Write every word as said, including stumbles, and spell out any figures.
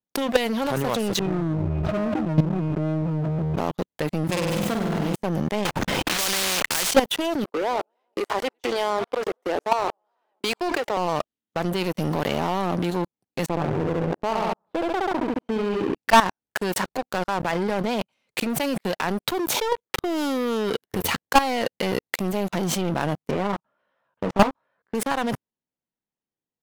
유튜브엔 현악사 중심 그때 굉장히 했었는데 이번에 아시아 초연이고요. 이 사십 주년 프로젝트여서 미국에서 만들게 된 거래요. 미국에서 만들게 돼서 가 그 작곡가가 말년에 굉장히 그 안톤 체호프 그 작가에 굉장히 관심이 많았대요. 그래서 그 사람의